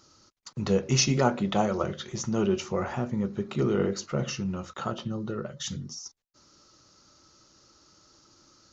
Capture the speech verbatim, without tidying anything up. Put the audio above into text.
The Ishigaki dialect is noted for having a peculiar expression of cardinal directions.